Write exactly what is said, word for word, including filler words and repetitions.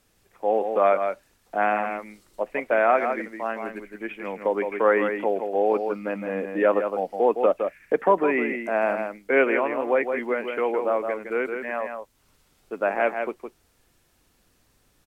tall. So um, I think they are going to be playing with the traditional probably three tall forwards and then the, the other small forwards. So it probably um, early on in the week we weren't sure what they were going to do, but now that they have put, put